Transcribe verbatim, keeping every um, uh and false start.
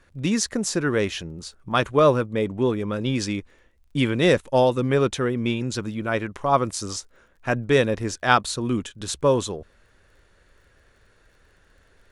These considerations might well have made William uneasy, even if all the military means of the United Provinces had been at his absolute disposal.